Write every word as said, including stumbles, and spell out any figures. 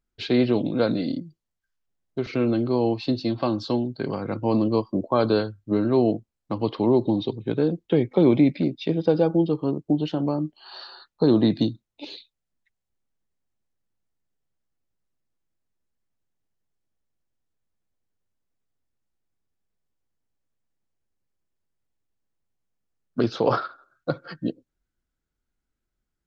是一种让你就是能够心情放松，对吧？然后能够很快的融入，然后投入工作。我觉得对，各有利弊。其实在家工作和公司上班各有利弊。没错。你